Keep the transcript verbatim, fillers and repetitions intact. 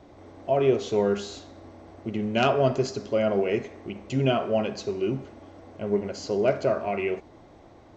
audio source. We do not want this to play on awake. We do not want it to loop. And we're going to select our audio.